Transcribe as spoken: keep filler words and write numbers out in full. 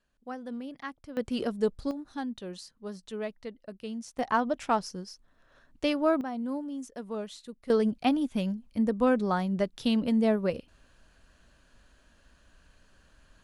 While the main activity of the plume hunters was directed against the albatrosses, they were by no means averse to killing anything in the bird line that came in their way.